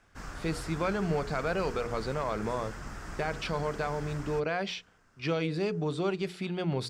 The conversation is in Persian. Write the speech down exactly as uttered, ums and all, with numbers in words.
فستیوال معتبر اوبرهازن آلمان در چهاردهمین دورش جایزه بزرگ فیلم